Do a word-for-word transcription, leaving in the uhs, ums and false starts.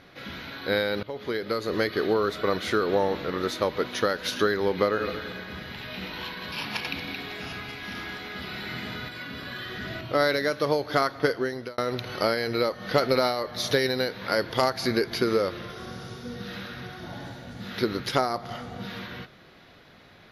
and hopefully it doesn't make it worse, but I'm sure it won't. It'll just help it track straight a little better. Alright, I got the whole cockpit ring done. I ended up cutting it out, staining it. I epoxied it to the to the top.